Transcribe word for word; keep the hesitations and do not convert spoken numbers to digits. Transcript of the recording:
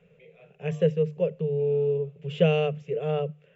ask us your squad to push up sit up